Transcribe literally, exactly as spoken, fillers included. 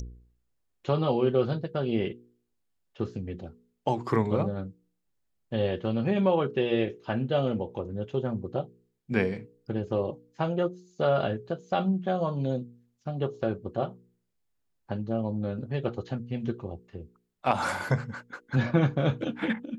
저는 오히려 선택하기 좋습니다. 어, 그런가요? 저는, 예, 저는 회 먹을 때 간장을 먹거든요, 초장보다. 네. 그래서 삼겹살, 알짜 쌈장 없는 삼겹살보다 간장 없는 회가 더 참기 힘들 것 같아요. 아,